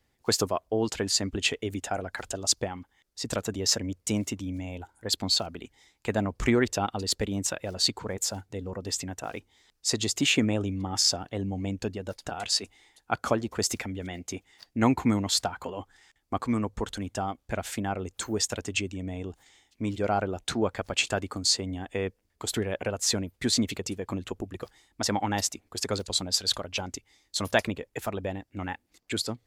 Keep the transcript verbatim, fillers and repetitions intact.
Questo va oltre il semplice evitare la cartella spam. Si tratta di essere emittenti di email responsabili, che danno priorità all'esperienza e alla sicurezza dei loro destinatari. Se gestisci email in massa è il momento di adattarsi. Accogli questi cambiamenti, non come un ostacolo, ma come un'opportunità per affinare le tue strategie di email, migliorare la tua capacità di consegna e costruire relazioni più significative con il tuo pubblico. Ma siamo onesti, queste cose possono essere scoraggianti. Sono tecniche e farle bene non è, giusto?